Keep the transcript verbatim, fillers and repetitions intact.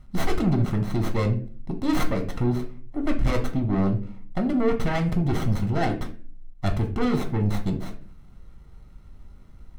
The second inference is then that these spectacles were prepared to be worn under more trying conditions of light, out of doors for instance.